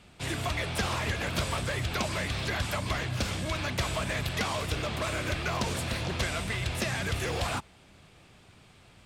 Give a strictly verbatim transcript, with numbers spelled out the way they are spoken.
You fucking die and your sympathies don't mean shit to me. When the confidence goes and the predator knows, you better be dead if you wanna